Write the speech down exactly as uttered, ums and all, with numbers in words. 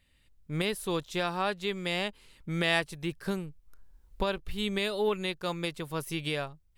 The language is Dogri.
में सोचेआ हा जे में मैच दिक्खङ पर फ्ही में होरनें कम्में च फसी गेआ।